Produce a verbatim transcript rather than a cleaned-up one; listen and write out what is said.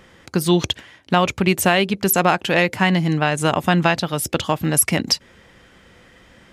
gesucht. Laut Polizei gibt es aber aktuell keine Hinweise auf ein weiteres betroffenes Kind.